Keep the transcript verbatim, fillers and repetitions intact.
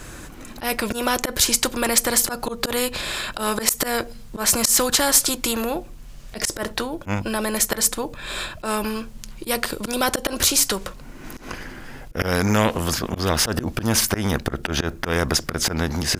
A jak vnímáte přístup Ministerstva kultury? Vy jste vlastně součástí týmu expertů hmm. na ministerstvu. Jak vnímáte ten přístup? No v, v zásadě úplně stejně, protože to je bezprecedentní